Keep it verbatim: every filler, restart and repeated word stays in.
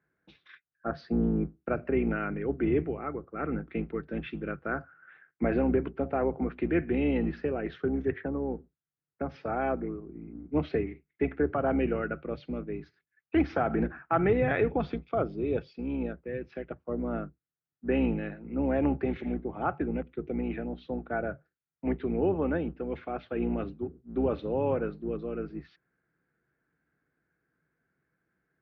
assim, para treinar, né? Eu bebo água, claro, né? Porque é importante hidratar, mas eu não bebo tanta água como eu fiquei bebendo, e sei lá, isso foi me deixando cansado, e não sei, tem que preparar melhor da próxima vez. Quem sabe, né? A meia eu consigo fazer, assim, até de certa forma, bem, né? Não é num tempo muito rápido, né? Porque eu também já não sou um cara muito novo, né? Então eu faço aí umas du- duas horas, duas horas e